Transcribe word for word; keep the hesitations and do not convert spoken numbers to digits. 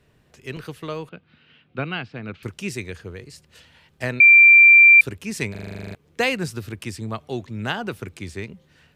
ingevlogen. Daarna zijn er verkiezingen geweest. En verkiezingen, tijdens de verkiezing, maar ook na de verkiezing,